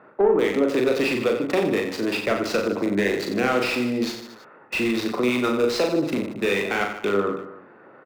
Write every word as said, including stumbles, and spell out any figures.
Or maybe let's say let's say she's left for ten days and then she counted seven clean days. And now she's she's clean on the seventeenth day after